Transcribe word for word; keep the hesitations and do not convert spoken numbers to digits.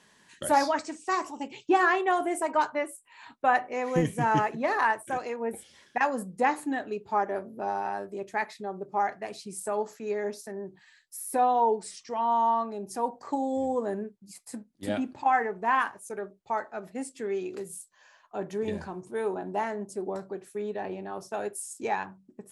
Nice. So I watched it fast. I was like, yeah, I know this. I got this. But it was, uh, yeah. So it was, that was definitely part of uh, the attraction of the part, that she's so fierce and so strong and so cool. And to, to yeah. be part of that sort of part of history was a dream yeah. come through. And then to work with Frida, you know, so it's, yeah, it's